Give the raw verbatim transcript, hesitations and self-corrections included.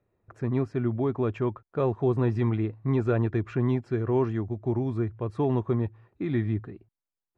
Ценился любой клочок колхозной земли, не занятой пшеницей, рожью, кукурузой, подсолнухами или викой.